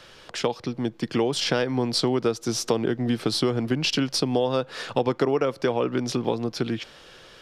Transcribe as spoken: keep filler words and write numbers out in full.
geschachtelt mit den Glasscheiben und so, dass das dann irgendwie versuchen, windstill zu machen. Aber gerade auf der Halbinsel war es natürlich